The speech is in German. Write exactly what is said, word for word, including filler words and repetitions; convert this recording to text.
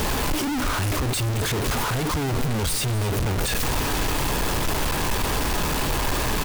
im Heiko-Team-Club heiko Bindestrich team punkt